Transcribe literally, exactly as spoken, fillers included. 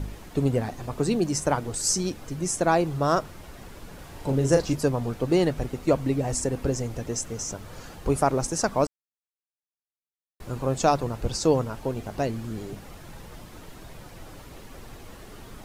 Tu mi dirai, eh, ma così mi distrago. Sì, ti distrai, ma come esercizio va molto bene perché ti obbliga a essere presente a te stessa. Puoi fare la stessa cosa. Ho incrociato una persona con i capelli